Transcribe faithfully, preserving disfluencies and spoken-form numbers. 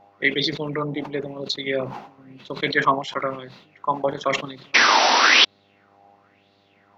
এই বেশি phone tone টিপলে তোমার হচ্ছে গিয়া চোখের যে সমস্যাটা হয়, কম বয়সে চশমা নিতে